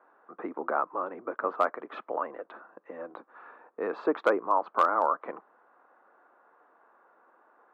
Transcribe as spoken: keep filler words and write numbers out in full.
people got money because I could explain it. And uh, six to eight miles per hour can